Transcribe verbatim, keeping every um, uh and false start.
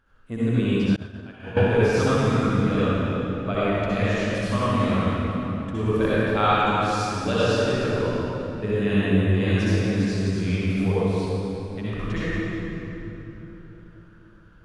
In the meantime, I hope that something will by intentions from him to effect objects less difficult than an advancing his main force, and particularly